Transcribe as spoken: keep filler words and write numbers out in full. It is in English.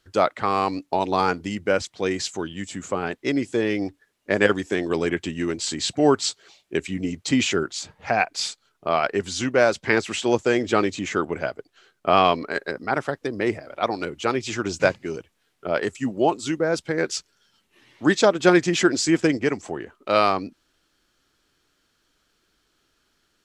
dot com online, the best place for you to find anything and everything related to U N C sports. If you need t-shirts, hats, uh, if Zubaz pants were still a thing, Johnny T-shirt would have it. Um, matter of fact, they may have it. I don't know. Johnny T-shirt is that good. Uh, if you want Zubaz pants, reach out to Johnny T-shirt and see if they can get them for you. Um,